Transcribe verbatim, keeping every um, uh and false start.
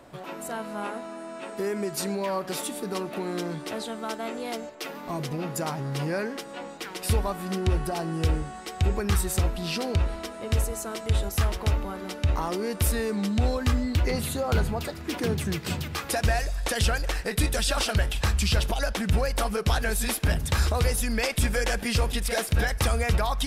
Ça va. Eh hey, mais dis-moi, qu'est-ce que tu fais dans le coin? Bah, je vais voir Daniel. Ah bon, Daniel? Qui sont ravis nous, Daniel? Compagnie c'est sans pigeon. Eh mais c'est sans pigeon, c'est encore quoi là? Arrêtez, Molly et sœur, laisse-moi t'expliquer un truc. T'es belle, t'es jeune et tu te cherches un mec. Tu cherches par le plus beau et t'en veux pas d'un suspect. En résumé, tu veux d'un pigeon qui te respecte. Un regard qui